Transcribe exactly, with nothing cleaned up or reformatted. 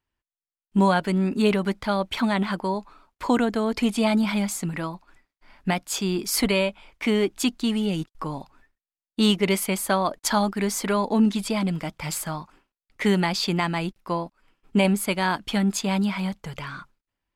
모압은 예로부터 평안하고 포로도 되지 아니하였으므로 마치 술에 그 찢기 위에 있고 이 그릇에서 저 그릇으로 옮기지 않음 같아서 그 맛이 남아있고 냄새가 변치 아니하였도다.